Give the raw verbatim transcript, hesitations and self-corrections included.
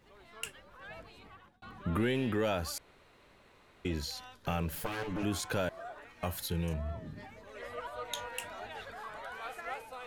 Green grass is and fine blue sky afternoon.